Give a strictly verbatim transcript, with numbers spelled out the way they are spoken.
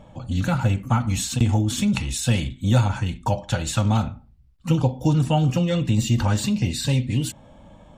而家係八月四號星期四，以下係國際新聞。中國官方中央電視台星期四表示，